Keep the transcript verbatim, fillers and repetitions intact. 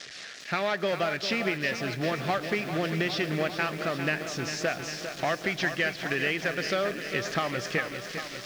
How I go about achieving this is one heartbeat, one mission, one outcome, that's success. Our featured guest for today's episode is Thomas Kim.